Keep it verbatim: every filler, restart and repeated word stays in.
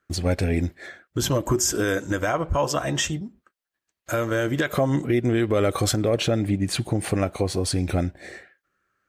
und so weiter reden. Müssen wir mal kurz äh, eine Werbepause einschieben. Äh, wenn wir wiederkommen, reden wir über Lacrosse in Deutschland, wie die Zukunft von Lacrosse aussehen kann.